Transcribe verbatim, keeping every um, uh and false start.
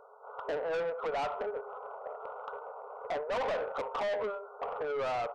in areas without cities. And nobody, from Colton to uh,